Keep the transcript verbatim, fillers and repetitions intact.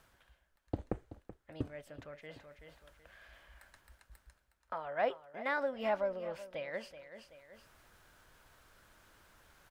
I mean redstone torches. torches, torches. Alright, now that we have our little stairs,